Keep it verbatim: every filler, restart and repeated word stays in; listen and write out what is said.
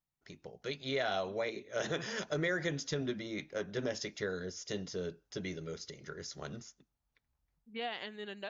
people. But yeah, white uh, Americans tend to be uh, domestic terrorists tend to to be the most dangerous ones. Yeah, and then ano